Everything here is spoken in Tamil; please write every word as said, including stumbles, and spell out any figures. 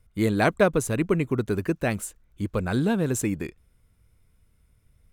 என் லேப்டாப்ப சரி பண்ணி கொடுத்ததுக்கு தேங்க்ஸ். இப்ப நல்லா வேலை செய்யுது.